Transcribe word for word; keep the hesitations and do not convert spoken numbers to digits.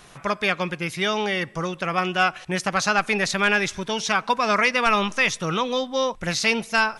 A propia competición, e, por outra banda, nesta pasada fin de semana disputouse a Copa do Rei de baloncesto. Non houbo presenza